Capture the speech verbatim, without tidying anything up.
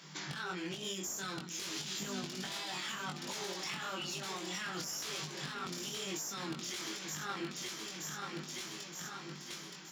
I need some. No matter how old, how young, how sick, I need some. I'm, I'm, I'm, I'm.